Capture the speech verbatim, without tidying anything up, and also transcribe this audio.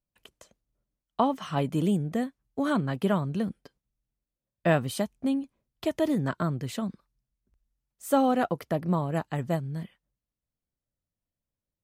Av Heidi Linde och Hanna Granlund. Översättning Katarina Andersson. Sara och Dagmara är vänner.